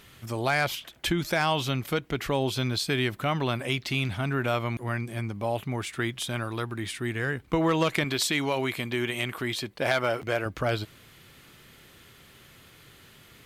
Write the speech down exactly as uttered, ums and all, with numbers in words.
The last two thousand foot patrols in the city of Cumberland, eighteen hundred of them were in, in the Baltimore Street Center, Liberty Street area. But we're looking to see what we can do to increase it, to have a better presence.